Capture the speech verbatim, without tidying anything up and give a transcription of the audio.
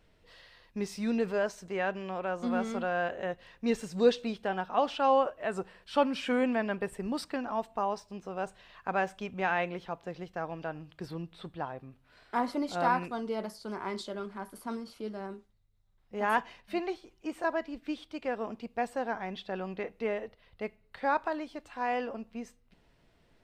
Miss Universe werden oder sowas. Mhm. Oder äh, mir ist es wurscht, wie ich danach ausschaue. Also schon schön, wenn du ein bisschen Muskeln aufbaust und sowas. Aber es geht mir eigentlich hauptsächlich darum, dann gesund zu bleiben. Aber ich finde es stark ähm, von dir, dass du so eine Einstellung hast. Das haben nicht viele. Ja, finde ich, ist aber die wichtigere und die bessere Einstellung. Der, der, der körperliche Teil und wie es